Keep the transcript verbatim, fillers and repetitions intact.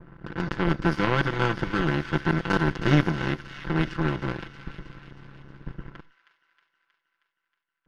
into a desired amount of relief had been added evenly to each wheelbase.